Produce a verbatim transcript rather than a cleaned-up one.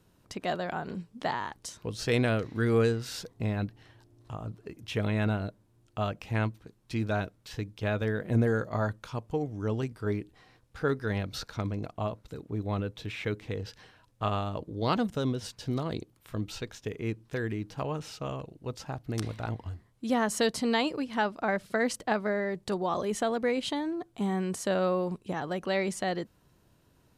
together on that. Well, Zena Ruiz and uh, Joanna uh, Kemp do that together, and there are a couple really great programs coming up that we wanted to showcase. Uh, one of them is tonight from six to eight thirty. Tell us uh, what's happening with that one. Yeah, so tonight we have our first ever Diwali celebration. And so, yeah, like Larry said, it,